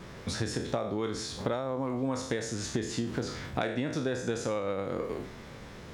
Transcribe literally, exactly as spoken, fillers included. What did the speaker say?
os receptadores para algumas peças específicas. Aí dentro desse, dessa